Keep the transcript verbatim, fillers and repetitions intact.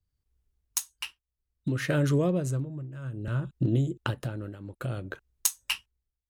mushanju wabazamu munaana ni ataano na mukaaga